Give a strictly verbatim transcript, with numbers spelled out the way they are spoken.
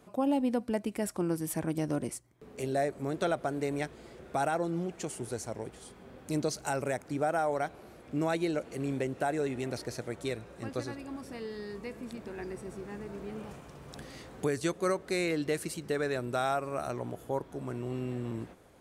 ¿Cuál ha habido pláticas con los desarrolladores? En el momento de la pandemia pararon muchos sus desarrollos. Y entonces, al reactivar ahora, no hay el, el inventario de viviendas que se requieren. ¿Cuál entonces, será, digamos, el déficit o la necesidad de vivienda? Pues yo creo que el déficit debe de andar a lo mejor como en un